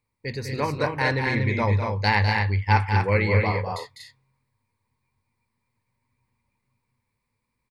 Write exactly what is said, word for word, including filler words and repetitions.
It is not the enemy without that we have to worry about.